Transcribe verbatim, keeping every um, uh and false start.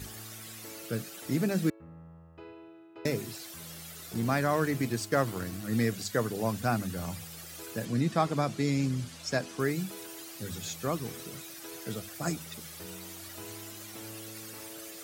But even as we days, you might already be discovering, or you may have discovered a long time ago, that when you talk about being set free, there's a struggle to it. There's a fight to it.